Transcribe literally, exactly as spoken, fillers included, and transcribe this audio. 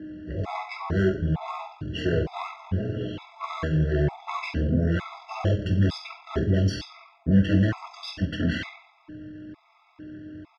Optimistic at once, we can institution.